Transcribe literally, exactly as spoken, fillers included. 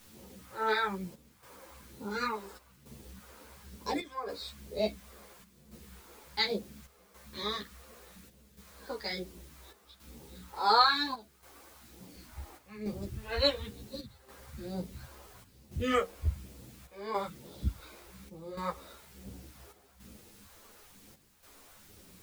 Um, um, I didn't want to spit. Hey, uh, okay. Ah, uh, uh, uh.